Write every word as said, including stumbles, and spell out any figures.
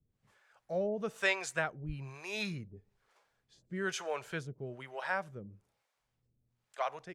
All the things that we need, spiritual and physical, we will have them. God will take